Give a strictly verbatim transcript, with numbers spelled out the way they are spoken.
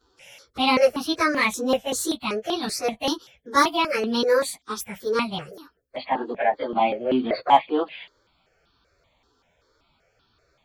pero necesitan más, necesitan que los ERTE vayan al menos hasta final de año. Esta recuperación va a ir muy despacio.